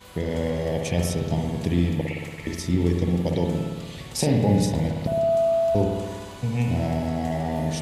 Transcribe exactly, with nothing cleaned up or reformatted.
к части там, внутри коллектива и тому подобное. Сами помните, там, это, mm-hmm.